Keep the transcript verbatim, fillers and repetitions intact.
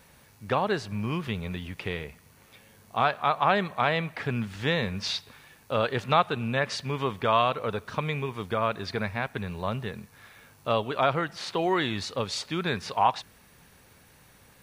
God is moving in the U K. I, I, I'm, I am convinced, uh, if not the next move of God or the coming move of God is going to happen in London. Uh, we, I heard stories of students, Oxford,